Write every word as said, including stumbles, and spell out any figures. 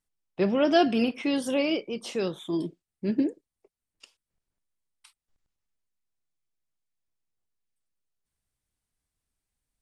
Ve burada bin iki yüz liraya içiyorsun. Hı hı.